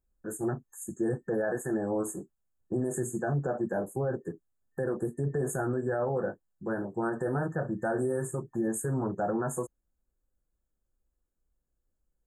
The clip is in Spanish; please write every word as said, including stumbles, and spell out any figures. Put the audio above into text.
personas si quieres pegar ese negocio y necesitas un capital fuerte. Pero ¿qué estoy pensando yo ahora? Bueno, con el tema del capital y eso, pienso en montar una sociedad